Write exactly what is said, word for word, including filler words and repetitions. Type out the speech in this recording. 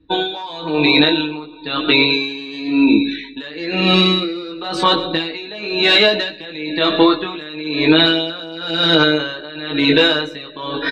الله من المتقين لئن بسطت إلي يدك لتقتلني ما أنا بباسط